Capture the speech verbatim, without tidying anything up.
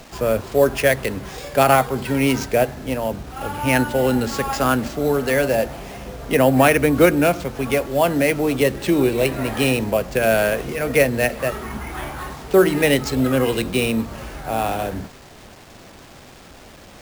Uh, forecheck and got opportunities, got, you know, a handful in the six on four there that, you know, might have been good enough. If we get one, maybe we get two late in the game. But, uh, you know, again, that, that thirty minutes in the middle of the game, uh,